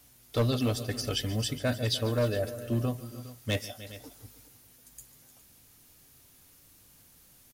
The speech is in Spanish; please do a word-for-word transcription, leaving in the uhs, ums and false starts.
Todos los textos y música es obra de Arturo Meza.